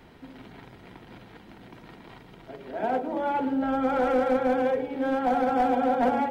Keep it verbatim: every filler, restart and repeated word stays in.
أشهد أن لا إله